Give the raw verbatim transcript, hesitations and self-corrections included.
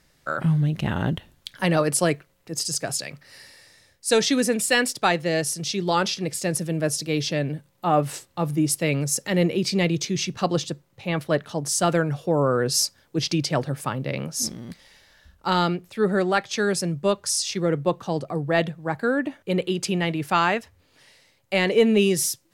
Oh my God. I know, it's like, it's disgusting. So she was incensed by this, and she launched an extensive investigation of of these things. And in eighteen ninety-two, she published a pamphlet called Southern Horrors, which detailed her findings. Mm. Um, through her lectures and books, she wrote a book called A Red Record in eighteen ninety-five. And in these